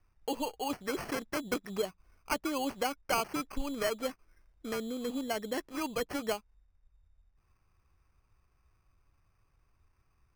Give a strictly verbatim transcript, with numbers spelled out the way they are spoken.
ਉਹ ਉਸ ਦੇ ਸਿਰ ਤੇ ਡਿੱਗ ਗਿਆ ਅਤੇ ਉਸ ਦਾ ਕਾਫੀ ਖੂਨ ਵਹਿ ਗਿਆ। ਮੈਨੂੰ ਨਹੀਂ ਲੱਗਦਾ ਕਿ ਉਹ ਬਚੇਗਾ।